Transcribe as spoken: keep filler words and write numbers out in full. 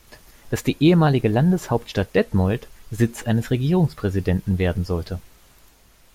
dass die ehemalige Landeshauptstadt Detmold Sitz eines Regierungspräsidenten werden sollte.